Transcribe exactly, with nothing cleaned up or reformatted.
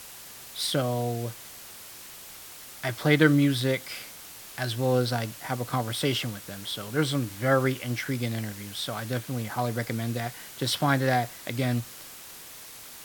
So I play their music as well as I have a conversation with them. So there's some very intriguing interviews. So I definitely highly recommend that. Just find it at, again,